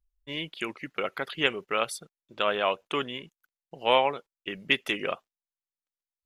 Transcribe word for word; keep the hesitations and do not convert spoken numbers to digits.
qui occupe la quatrième place, derrière Tony, Roarl et Bettega.